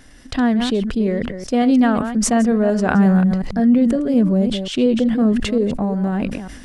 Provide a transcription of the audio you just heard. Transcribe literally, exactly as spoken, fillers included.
time she appeared, standing out from Santa Rosa Island, under the lee of which she had been hove to all night.